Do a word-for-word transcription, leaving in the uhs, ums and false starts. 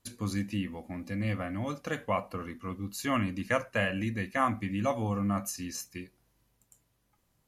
Il dispositivo conteneva inoltre quattro riproduzioni di cartelli dei campi di lavoro nazisti.